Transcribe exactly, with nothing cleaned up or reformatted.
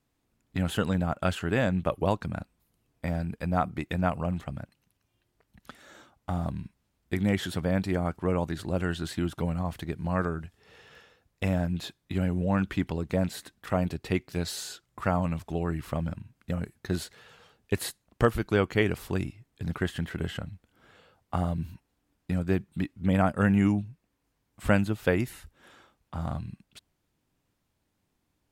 you know, certainly not usher it in, but welcome it and, and not be, and not run from it. Um, Ignatius of Antioch wrote all these letters as he was going off to get martyred. And, you know, he warned people against trying to take this crown of glory from him, you know, because it's perfectly okay to flee in the Christian tradition. Um, you know, they may not earn you friends of faith. Um,